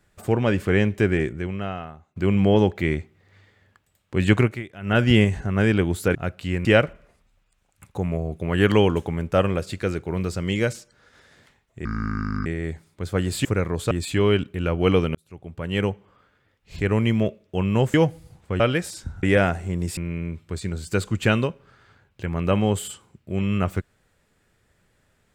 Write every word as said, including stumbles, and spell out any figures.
forma diferente, de, de, una, de un modo que pues yo creo que a nadie, a nadie le gustaría. A quien como, como ayer lo, lo comentaron las chicas de Corundas Amigas, eh, eh, pues falleció, falleció el, el abuelo de nuestro compañero Jerónimo Onofrio Falles. Pues si nos está escuchando, le mandamos un afecto